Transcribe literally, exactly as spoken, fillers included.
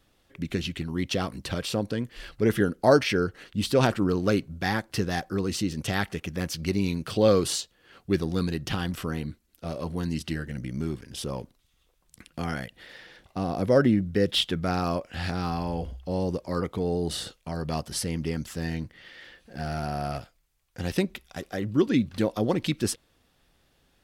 because you can reach out and touch something. But if you're an archer, you still have to relate back to that early season tactic, and that's getting in close with a limited time frame uh, of when these deer are going to be moving. So, all right. Uh, I've already bitched about how all the articles are about the same damn thing. Uh, and I think I, I really don't, I want to keep this